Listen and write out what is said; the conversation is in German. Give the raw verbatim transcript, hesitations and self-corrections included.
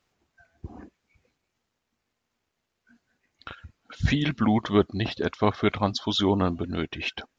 Viel Blut wird nicht etwa für Transfusionen benötigt.